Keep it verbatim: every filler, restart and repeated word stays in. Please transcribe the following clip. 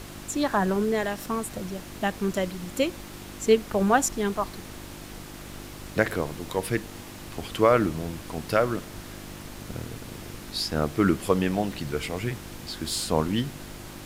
à l'emmener à la fin, c'est-à-dire la comptabilité, c'est pour moi ce qui est important. D'accord. Donc en fait, pour toi, le monde comptable, euh, c'est un peu le premier monde qui doit changer. Parce que sans lui,